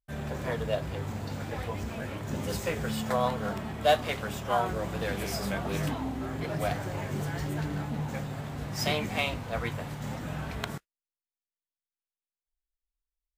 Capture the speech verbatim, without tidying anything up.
compared to that paper. But this paper's stronger. That paper's stronger over there. This is get wet. Same paint, everything.